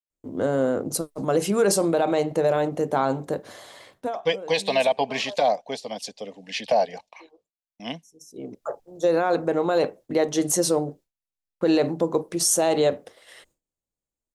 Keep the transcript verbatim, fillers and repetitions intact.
Eh, insomma, le figure sono veramente, veramente tante. Però, Que- eh, questo nella pubblicità, questo nel settore pubblicitario. Mm? Sì, sì. In generale, bene o male, le agenzie sono quelle un poco più serie.